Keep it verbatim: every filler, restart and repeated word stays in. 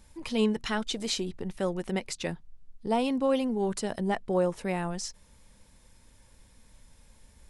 Clean the pouch of the sheep and fill with the mixture. Lay in boiling water and let boil three hours.